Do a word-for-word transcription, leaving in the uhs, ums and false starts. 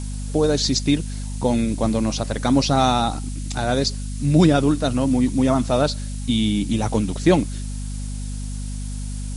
pueda existir con cuando nos acercamos a, a edades muy adultas, ¿no? Muy, muy avanzadas, y, y la conducción.